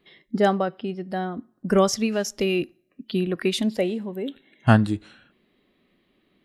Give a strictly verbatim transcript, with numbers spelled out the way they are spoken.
ਜਾਂ ਬਾਕੀ ਜਿੱਦਾਂ ਗਰੋਸਰੀ ਵਾਸਤੇ ਕੀ ਲੋਕੇਸ਼ਨ ਸਹੀ ਹੋਵੇ। ਹਾਂਜੀ